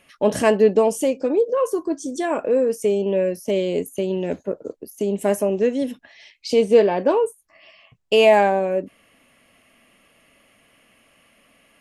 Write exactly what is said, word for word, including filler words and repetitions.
en train de danser comme ils dansent au quotidien. Eux, c'est une, c'est, c'est une, c'est une façon de vivre. Chez eux, la danse. Et euh,